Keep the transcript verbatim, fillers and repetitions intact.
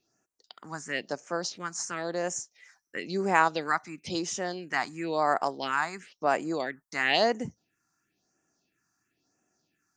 Was it the first one, Sardis? That you have the reputation that you are alive, but you are dead.